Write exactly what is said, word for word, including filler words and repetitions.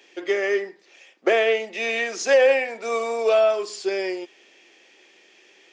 Bem dizendo ao Senhor.